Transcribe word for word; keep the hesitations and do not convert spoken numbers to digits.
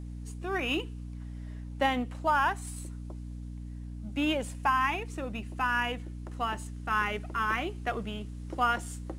is three. Then plus b is five, so it would be five plus five i. That would be plus